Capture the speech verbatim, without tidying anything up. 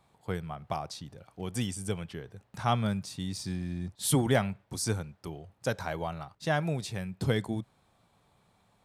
会蛮霸气的啦，我自己是这么觉得。他们其实数量不是很多，在台湾啦，现在目前推估